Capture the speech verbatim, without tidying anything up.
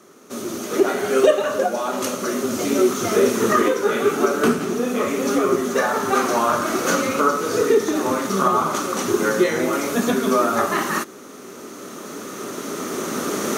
They're going to uh,